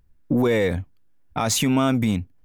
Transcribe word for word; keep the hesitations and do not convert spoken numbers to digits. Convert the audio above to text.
well as human being.